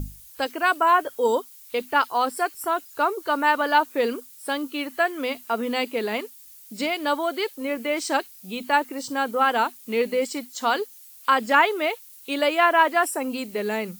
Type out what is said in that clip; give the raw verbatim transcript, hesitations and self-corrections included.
तकरा बाद ओ एकटा औसतसँ कम कमायवला फिल्म संकीर्तनमे अभिनय कयलनि जे नवोदित निर्देशक गीता कृष्णा द्वारा निर्देशित छल आ जाहिमे इलैयाराजा सङ्गीत देलनि।